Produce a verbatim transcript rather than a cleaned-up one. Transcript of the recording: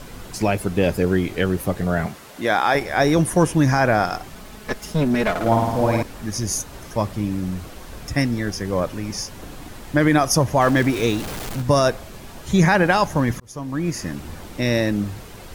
It's life or death every every fucking round. Yeah, I, I unfortunately had a, a teammate at one point. This is fucking ten years ago at least. Maybe not so far, maybe eight. But he had it out for me for some reason. And